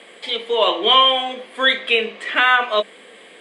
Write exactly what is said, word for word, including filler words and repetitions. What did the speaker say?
For a long freaking time of